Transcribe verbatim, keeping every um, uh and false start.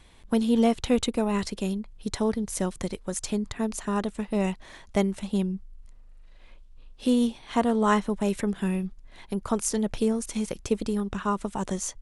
When he left her to go out again, he told himself that it was ten times harder for her than for him. He had a life away from home, and constant appeals to his activity on behalf of others